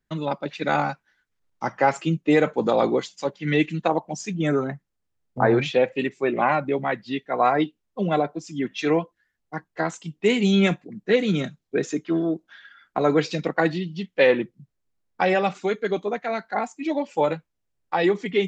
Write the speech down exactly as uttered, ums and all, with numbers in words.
lá para tirar a casca inteira, pô, da lagosta, só que meio que não tava conseguindo, né? Aí o Uhum. chefe, ele foi lá, deu uma dica lá e, pum, ela conseguiu, tirou a casca inteirinha, pô, inteirinha. Parecia que o, a lagosta tinha trocado de, de pele. Aí ela foi, pegou toda aquela casca e jogou fora. Aí eu fiquei